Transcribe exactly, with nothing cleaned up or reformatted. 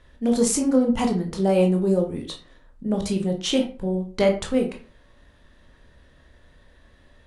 Not a single impediment lay in the wheel route, not even a chip or dead twig.